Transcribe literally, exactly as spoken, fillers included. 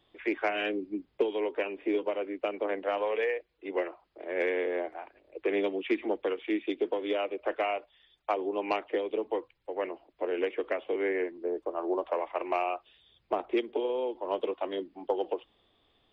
fija en todo lo que han sido para ti tantos entrenadores y bueno, eh, he tenido muchísimos, pero sí, sí que podía destacar algunos más que otros, pues, pues bueno, por el hecho caso de, de con algunos trabajar más, más tiempo, con otros también un poco por